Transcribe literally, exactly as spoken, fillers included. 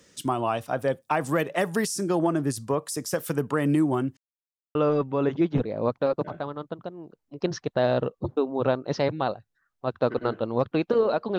my life. I've I've read every single one of his books except for the brand new one. Kalau boleh jujur ya, waktu aku pertama nonton kan mungkin sekitar umuran S M A lah. Waktu aku nonton, waktu itu aku